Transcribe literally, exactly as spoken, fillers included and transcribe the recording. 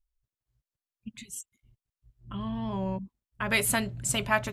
Interesting. Oh, I bet Saint Saint Patrick's